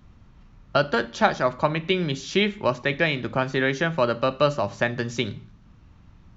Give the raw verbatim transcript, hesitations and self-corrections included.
a third charge of committing mischief was taken into consideration for the purpose of sentencing